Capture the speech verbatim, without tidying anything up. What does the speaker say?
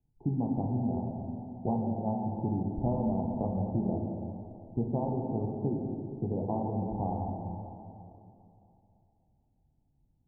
Timma tahina, one latitude paramount from Manila, decided to retreat to their island path.